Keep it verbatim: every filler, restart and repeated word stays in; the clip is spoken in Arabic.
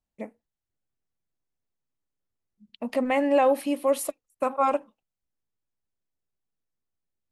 وكمان لو في فرصة سفر.